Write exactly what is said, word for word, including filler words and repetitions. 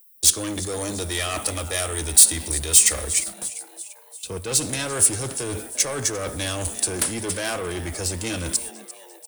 is going to go into the Optima battery that's deeply discharged. So it doesn't matter if you hook the charger up now to either battery, because again, it's